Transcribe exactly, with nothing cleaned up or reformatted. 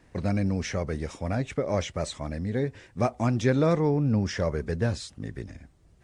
خوردن نوشابه خنک به آشپزخانه میره و آنجلا رو نوشابه به دست میبینه.